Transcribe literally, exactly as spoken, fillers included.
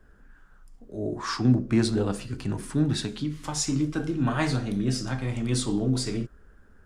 o chumbo, o peso dela fica aqui no fundo, isso aqui facilita demais o arremesso, dá aquele arremesso longo, você vem